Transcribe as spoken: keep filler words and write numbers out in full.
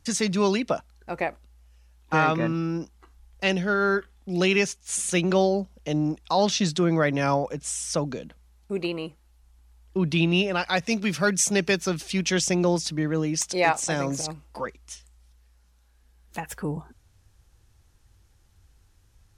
to say Dua Lipa. Okay. Very um, good. And her latest single and all she's doing right now, it's so good. Houdini. Houdini. And I, I think we've heard snippets of future singles to be released. Yeah, it sounds I think so. Great. That's cool.